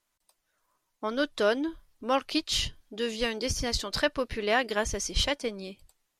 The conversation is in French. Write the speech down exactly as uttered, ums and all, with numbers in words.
En automne, Mollkirch devient une destination très populaire grâce à ses châtaigniers.